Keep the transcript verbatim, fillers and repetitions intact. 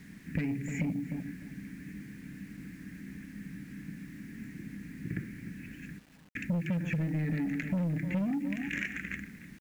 pezzi. Vi faccio vedere l'ultimo.